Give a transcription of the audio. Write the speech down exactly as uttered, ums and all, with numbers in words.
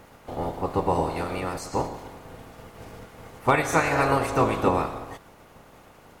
言葉を読みますと、ファリサイ派の人々は